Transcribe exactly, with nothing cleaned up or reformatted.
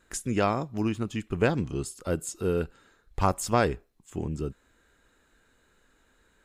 nächsten Jahr, wo du dich natürlich bewerben wirst, als äh, Part zwei für unser